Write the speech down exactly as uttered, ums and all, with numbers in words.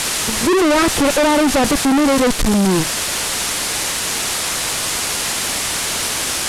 thimũ yake ĩrarĩ ithandũkũ-inĩ rĩrĩ itune.